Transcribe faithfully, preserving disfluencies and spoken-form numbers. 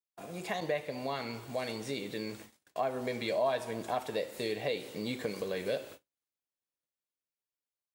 you came back and won one N Z, and I remember your eyes when after that third heat, and you couldn't believe it.